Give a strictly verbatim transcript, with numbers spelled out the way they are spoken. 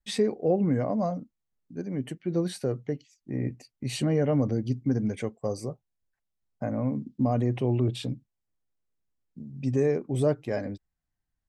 bir şey olmuyor ama dedim ya tüplü dalış da pek e, işime yaramadı. Gitmedim de çok fazla. Yani onun maliyeti olduğu için. Bir de uzak yani.